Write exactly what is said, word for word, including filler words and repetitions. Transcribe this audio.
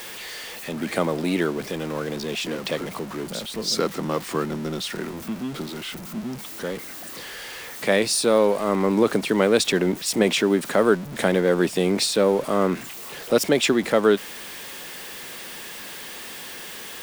and become a leader within an organization yeah, of technical groups. Absolutely. Set them up for an administrative mm-hmm. position. Mm-hmm. Great. Okay, so um, I'm looking through my list here to make sure we've covered kind of everything. So um, let's make sure we cover